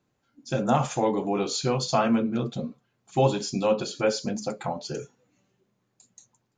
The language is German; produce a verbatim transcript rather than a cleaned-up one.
Sein Nachfolger wurde Sir Simon Milton, Vorsitzender des Westminster Council.